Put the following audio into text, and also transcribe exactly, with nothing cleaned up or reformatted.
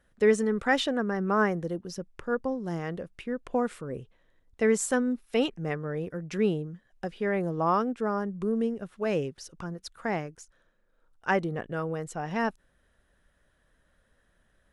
There is an impression on my mind that it was a purple land of pure porphyry. There is some faint memory or dream of hearing a long-drawn booming of waves upon its crags. I do not know whence I have